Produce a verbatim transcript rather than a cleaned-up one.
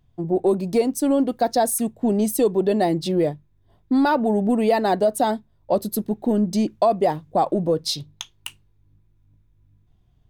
bụ ogige ntụrụndụ kachasị ukwuu n'isi obodo Naịjirịa. Mma gburugburu ya na-adọta ọtụtụ puku ndị ọbịa kwa ụbọchị.